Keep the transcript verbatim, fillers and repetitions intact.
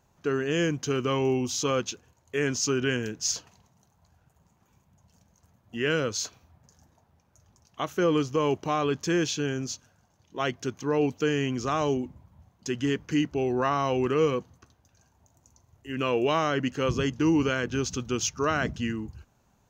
into those such incidents. Yes, I feel as though politicians like to throw things out to get people riled up. You know why? Because they do that just to distract you